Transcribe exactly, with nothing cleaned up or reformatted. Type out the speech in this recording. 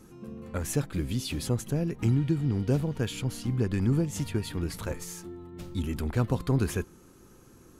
Un cercle vicieux s'installe et nous devenons davantage sensibles à de nouvelles situations de stress. Il est donc important de s'atteler